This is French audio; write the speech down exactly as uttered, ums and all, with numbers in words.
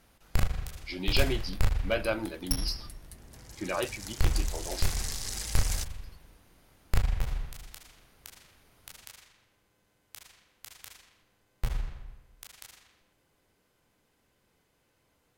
Je n'ai jamais dit, madame la ministre, que la République était en danger.